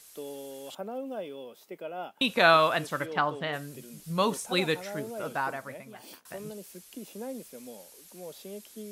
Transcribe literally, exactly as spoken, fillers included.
Nico and sort of tells him mostly the truth about everything that happened.